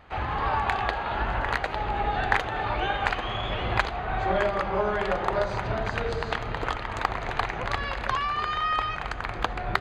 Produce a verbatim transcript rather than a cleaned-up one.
Trayon Murray of West Texas.